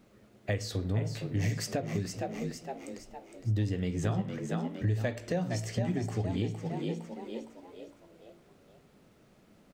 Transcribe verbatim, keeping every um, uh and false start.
Elles sont donc juxtaposées. Deuxième exemple, le facteur distribue le courrier.